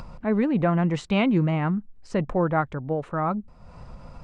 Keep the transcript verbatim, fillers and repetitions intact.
"I really don't understand you, ma'am," said poor Doctor Bullfrog.